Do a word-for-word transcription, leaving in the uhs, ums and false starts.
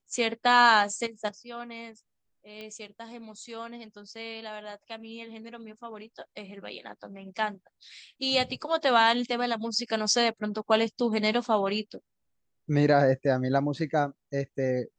ciertas sensaciones, eh, ciertas emociones. Entonces la verdad que a mí el género mío favorito es el vallenato, me encanta. ¿Y a ti cómo te va el tema de la música? No sé, de pronto, ¿cuál es tu género favorito? Mira, este, a mí la música, este,